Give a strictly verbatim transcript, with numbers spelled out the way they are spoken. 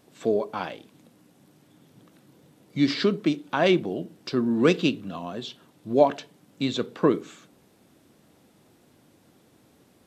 four A. You should be able to recognise what is a proof.